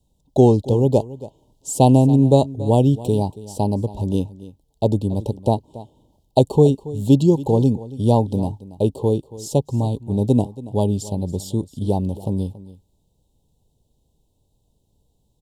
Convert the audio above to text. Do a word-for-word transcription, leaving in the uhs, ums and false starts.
Call ꯇꯧꯔꯒ ꯁꯥꯟꯅꯅꯤꯡꯕ ꯋꯥꯔꯤ ꯀꯌꯥ ꯁꯥꯟꯅꯕ ꯐꯪꯉꯦ꯫ ꯑꯗꯨꯒꯤ ꯃꯊꯛꯇ ꯑꯩꯈꯣꯏ ꯚꯤꯗꯤꯑꯣ ꯀꯣꯂꯤꯡ ꯌꯥꯎꯗꯅ ꯑꯩꯈꯣꯏ ꯁꯛ ꯃꯥꯏ ꯎꯅꯗꯅ ꯋꯥꯔꯤ ꯁꯥꯟꯅꯕꯁꯨ ꯌꯥꯝꯅ ꯐꯪꯉꯦ꯫